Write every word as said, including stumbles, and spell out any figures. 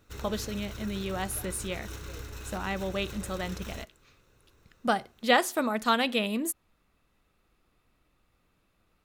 publishing it in the U S this year. So I will wait until then to get it. But Jess from Artana Games